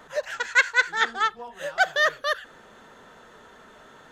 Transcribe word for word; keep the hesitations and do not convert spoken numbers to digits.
พวกแล้ว